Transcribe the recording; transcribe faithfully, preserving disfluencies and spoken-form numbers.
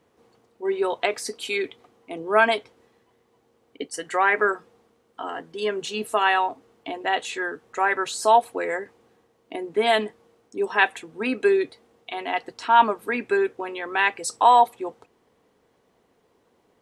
where you'll execute and run it. It's a driver uh, D M G file, and that's your driver software. And then you'll have to reboot, and at the time of reboot, when your Mac is off, you'll